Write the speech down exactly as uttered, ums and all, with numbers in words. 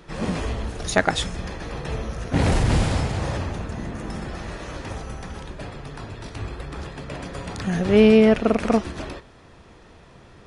Por si acaso. A ver...